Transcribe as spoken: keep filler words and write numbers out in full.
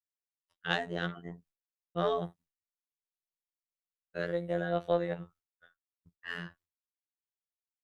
عادي يعني. آه. الرجالة فاضية.